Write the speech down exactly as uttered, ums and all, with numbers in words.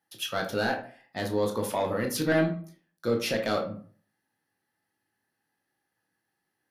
subscribe to that, as well as go follow her Instagram. Go check out